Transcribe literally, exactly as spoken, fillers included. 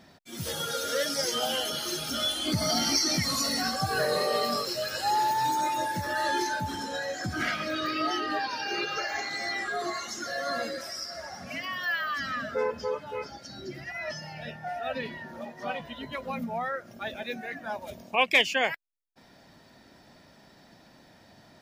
Hey, Sonny, Sonny, can you get one more? I, I didn't make that one. Okay, sure.